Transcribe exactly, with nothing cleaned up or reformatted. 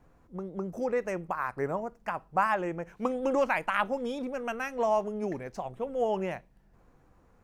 มึงมึงพูดได้เต็มปากเลยเนาะว่ากลับบ้านเลยมึงมึงดูสายตาพวกนี้ที่มันมานั่งรอมึงอยู่เนี่ยสองชั่วโมงเนี่ย